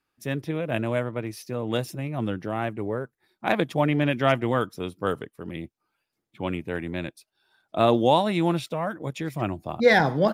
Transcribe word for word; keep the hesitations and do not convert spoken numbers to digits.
into it. I know everybody's still listening on their drive to work. I have a twenty minute drive to work, so it's perfect for me. twenty, thirty minutes. Uh, Wally, you want to start? What's your final thought? Yeah. One,